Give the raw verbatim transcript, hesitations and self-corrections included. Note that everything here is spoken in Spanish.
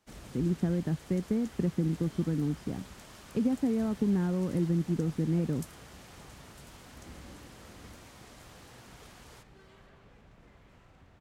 Elizabeth Astete presentó su renuncia. Ella se había vacunado el veintidós de enero.